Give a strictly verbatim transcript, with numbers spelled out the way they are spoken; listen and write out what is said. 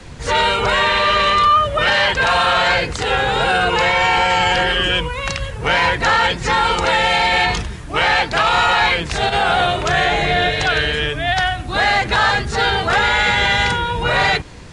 To win! We're going to win! We're going to win! We're going to win!